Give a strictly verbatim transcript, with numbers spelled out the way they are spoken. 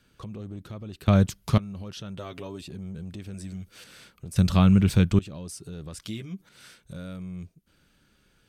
kommt auch über die Körperlichkeit, kann Holstein da, glaube ich, im, im defensiven oder zentralen Mittelfeld durchaus äh, was geben. Ähm,